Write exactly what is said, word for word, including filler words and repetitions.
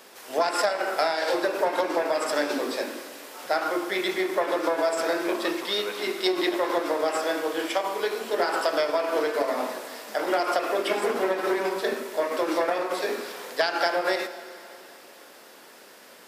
ওয়াসার ওদের প্রকল্প বাস্তবায়ন করছেন, তারপর পিডিপি প্রকল্প বাস্তবায়ন করছেন, টিএমডি প্রকল্প বাস্তবায়ন করছেন, সবগুলো কিন্তু রাস্তা ব্যবহার করে করা হচ্ছে এবং রাস্তা প্রচন্ড পুরোপুরি হচ্ছে, কর্তন করা হচ্ছে, যার কারণে